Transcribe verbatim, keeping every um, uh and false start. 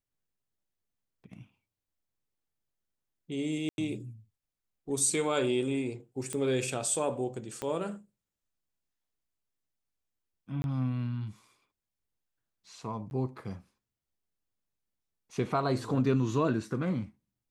E o seu aí, ele costuma deixar só a boca de fora? Hum, só a boca. Você fala Exato. escondendo os olhos também?